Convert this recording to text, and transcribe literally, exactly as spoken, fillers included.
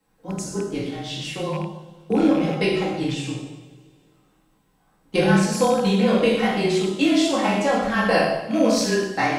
我只问点燃师说，我有没有背叛耶稣？点燃师说，你没有背叛耶稣，耶稣还叫他的牧师来